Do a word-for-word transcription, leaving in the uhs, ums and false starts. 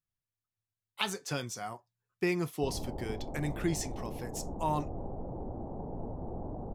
As it turns out, being a force for good and increasing profits aren't